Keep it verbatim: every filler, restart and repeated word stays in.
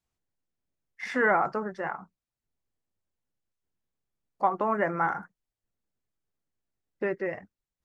是啊，都是这样。广东人嘛，对对。